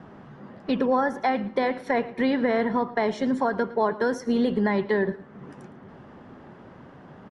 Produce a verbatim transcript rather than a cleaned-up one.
It was at that factory where her passion for the potter's wheel ignited.